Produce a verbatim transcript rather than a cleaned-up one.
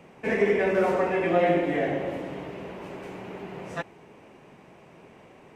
Category के अंदर अपन ने डिवाइड किया है।